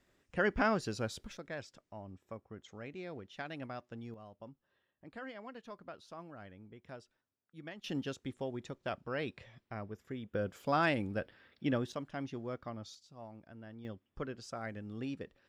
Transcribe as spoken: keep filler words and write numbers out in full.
Kerry Powers is a special guest on Folk Roots Radio. We're chatting about the new album. And Kerry, I want to talk about songwriting because you mentioned just before we took that break uh, with Free Bird Flying that, you know, sometimes you work on a song and then you'll put it aside and leave it.